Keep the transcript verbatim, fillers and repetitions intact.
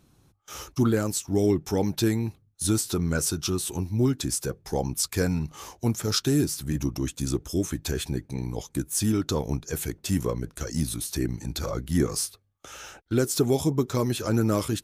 Du lernst Role-Prompting, System-Messages und Multistep-Prompts kennen und verstehst, wie du durch diese Profitechniken noch gezielter und effektiver mit K I-Systemen interagierst. Letzte Woche bekam ich eine Nachricht